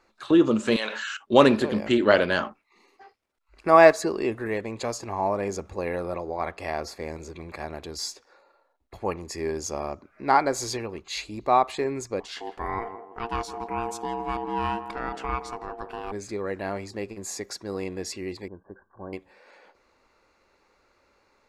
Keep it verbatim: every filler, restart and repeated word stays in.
Cleveland fan wanting to oh, compete yeah. right now. No, I absolutely agree. I think Justin Holiday is a player that a lot of Cavs fans have been kind of just pointing to as uh, not necessarily cheap options, but cheaper, I guess, in the grand scheme of N B A contracts that they're looking at his deal right now. He's making six million dollars this year. He's making six point.